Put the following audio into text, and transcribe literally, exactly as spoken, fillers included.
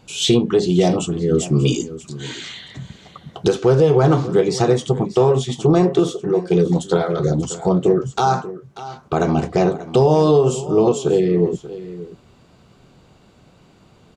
simples y llanos sonidos M I D I. Después de, bueno, realizar esto con todos los instrumentos, lo que les mostraba, le damos control A para marcar todos los, eh,